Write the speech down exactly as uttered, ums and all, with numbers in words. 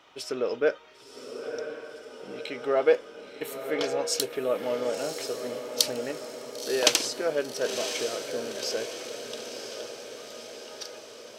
just a little bit. And you can grab it if your fingers aren't slippy like mine right now because I've been cleaning. But yeah, just go ahead and take the battery out if you want me to say.